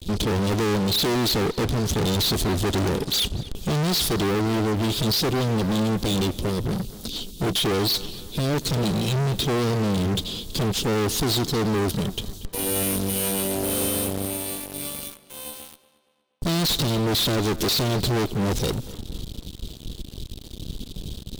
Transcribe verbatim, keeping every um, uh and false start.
into another in the series of Open Philosophy videos. In this video we will be considering the many-body problem, which is, how can an immaterial mind control physical movement? Last time we saw that the scientific method